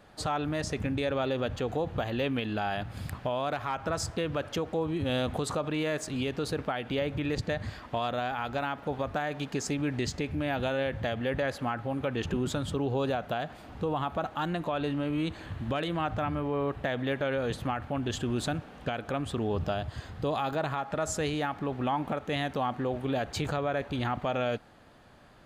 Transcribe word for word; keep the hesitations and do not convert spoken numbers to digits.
साल में second year वाले बच्चों को पहले मिल रहा है। और हाथरस के बच्चों को भी खुशखबरी है, ये तो सिर्फ आईटीआई की लिस्ट है। और अगर आपको पता है कि किसी भी डिस्ट्रिक्ट में अगर टैबलेट या स्मार्टफोन का डिस्ट्रीब्यूशन शुरू हो जाता है तो वहाँ पर अन्य कॉलेज में भी बड़ी मात्रा में वो टैबलेट और स्मार्टफोन डिस्ट्रीब्यूशन कार्यक्रम शुरू होता है। तो अगर हाथरस से ही आप लोग बिलोंग करते हैं तो आप लोगों के लिए अच्छी खबर है कि यहाँ पर